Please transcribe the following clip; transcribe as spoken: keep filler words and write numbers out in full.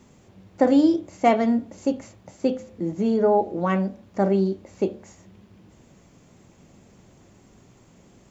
three seven six six zero one three six.